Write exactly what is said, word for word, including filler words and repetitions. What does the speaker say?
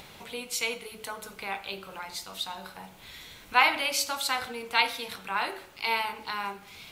Complete C drie Total Care Ecolite stofzuiger. Wij hebben deze stofzuiger nu een tijdje in gebruik. En uh,